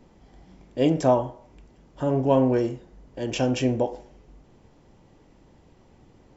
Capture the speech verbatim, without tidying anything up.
Eng Tow Han Guangwei and Chan Chin Bock